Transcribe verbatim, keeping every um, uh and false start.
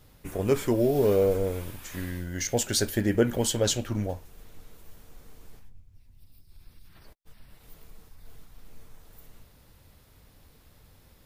Pour neuf euros, euh, tu... je pense que ça te fait des bonnes consommations tout le mois.